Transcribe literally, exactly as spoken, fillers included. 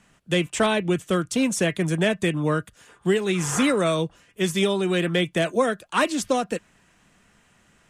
They've tried with thirteen seconds, and that didn't work. Really, zero is the only way to make that work. I just thought that